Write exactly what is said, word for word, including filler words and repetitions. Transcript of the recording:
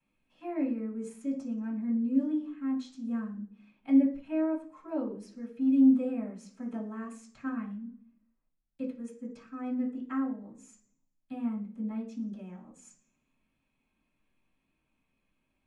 Harrier was sitting on her newly hatched young, and the pair of crows were feeding theirs for the last time. It was the time of the owls and the nightingales.